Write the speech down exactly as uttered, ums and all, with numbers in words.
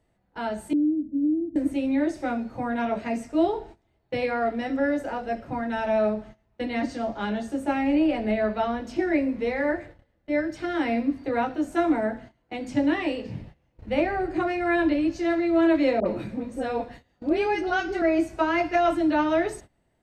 Uh, seniors and seniors from Coronado High School. They are members of the Coronado, the National Honor Society, and they are volunteering their, their time throughout the summer. And tonight, they are coming around to each and every one of you. So we would love to raise five thousand dollars